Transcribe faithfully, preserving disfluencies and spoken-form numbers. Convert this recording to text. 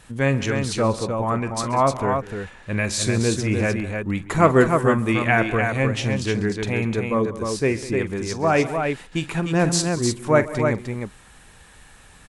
avenge himself upon its author. And as soon as he had recovered from the apprehensions entertained about the safety of his life, he commenced reflecting